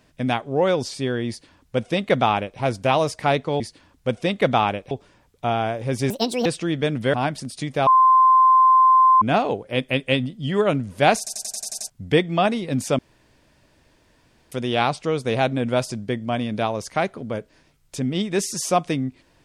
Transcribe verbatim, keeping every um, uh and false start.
in that Royals series. But think about it. Has Dallas Keuchel, but think about it. Uh, has his injury history been very time since two thousand? No. And, and, and you invest big money in some. For the Astros, they hadn't invested big money in Dallas Keuchel. But to me, this is something